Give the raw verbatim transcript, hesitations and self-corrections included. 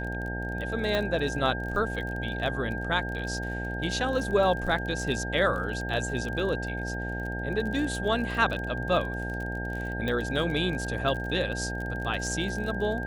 And if a man that is not perfect be ever in practice, he shall as well practice his errors as his abilities, and induce one habit of both. And there is no means to help this, but by seasonable